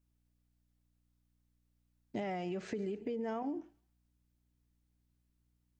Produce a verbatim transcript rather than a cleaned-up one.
É, e o Felipe não.